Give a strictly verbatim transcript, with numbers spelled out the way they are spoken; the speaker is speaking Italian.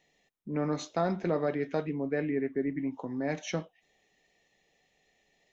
Nonostante la varietà di modelli reperibili in commercio